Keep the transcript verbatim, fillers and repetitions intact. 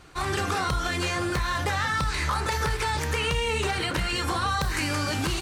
Он другого не надо, он такой, как ты, я люблю его.